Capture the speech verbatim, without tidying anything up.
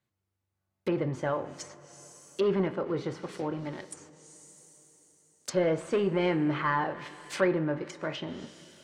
be themselves, even if it was just for forty minutes. To see them have freedom of expression